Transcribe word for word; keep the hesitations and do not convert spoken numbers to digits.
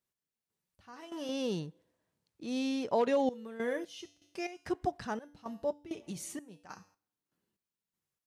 다행히 이 어려움을 쉽게 극복하는 방법이 있습니다.